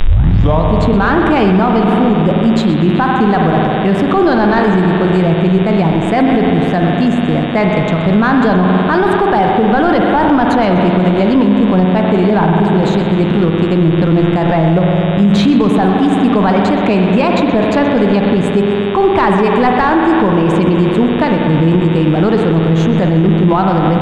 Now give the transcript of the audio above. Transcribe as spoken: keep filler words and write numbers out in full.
ma anche ai novel food, i cibi fatti in laboratorio. Secondo un'analisi di Coldiretti, gli italiani, sempre più salutisti e attenti a ciò che mangiano, hanno scoperto il valore farmaceutico degli alimenti con effetti rilevanti sulle scelte dei prodotti che mettono nel carrello. Il cibo salutistico vale circa il dieci per cento degli acquisti, con casi eclatanti come i semi di zucca, le cui vendite in valore sono cresciute nell'ultimo anno del